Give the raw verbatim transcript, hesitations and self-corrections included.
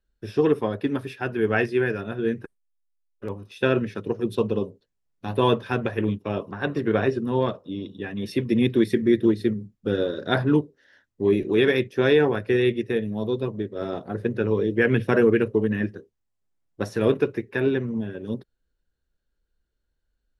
في الشغل، فاكيد ما فيش حد بيبقى عايز يبعد عن اهله. انت لو هتشتغل مش هتروح يوم صد رد، هتقعد حبه حلوين. فمحدش بيبقى عايز ان هو ي- يعني يسيب دنيته ويسيب بيته ويسيب آه، اهله وي- ويبعد شويه وبعد كده يجي تاني. الموضوع ده بيبقى عارف انت اللي هو ايه، بيعمل فرق ما بينك وبين عيلتك. بس لو انت بتتكلم، لو انت